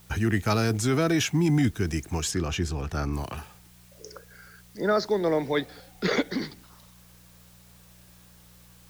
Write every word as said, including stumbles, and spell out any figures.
Jurikala edzővel, és mi működik most Szilasi Zoltánnal? Én azt gondolom, hogy